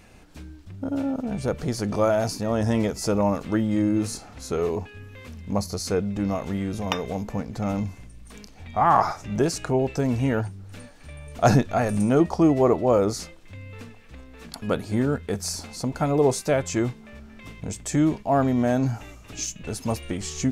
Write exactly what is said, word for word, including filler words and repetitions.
Uh, there's that piece of glass. The only thing it said on it, reuse, so must have said do not reuse on it at one point in time. Ah, this cool thing here. I, I had no clue what it was, but here it's some kind of little statue. There's two army men. This must be shoot